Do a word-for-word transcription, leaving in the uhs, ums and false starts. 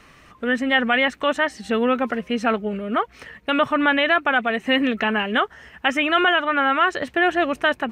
Os voy a enseñar varias cosas y seguro que apreciéis alguno, ¿no? Qué mejor manera para aparecer en el canal, ¿no? Así que no me alargo nada más. Espero que os haya gustado esta